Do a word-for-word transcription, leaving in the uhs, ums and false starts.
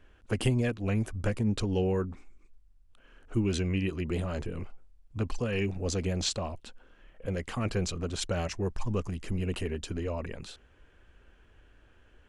The king at length beckoned to Lord, who was immediately behind him. The play was again stopped, and the contents of the dispatch were publicly communicated to the audience.